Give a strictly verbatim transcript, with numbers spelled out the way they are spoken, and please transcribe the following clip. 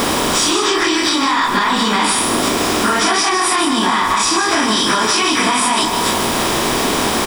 新宿行きが参ります。ご乗車の際には足元にご注意ください。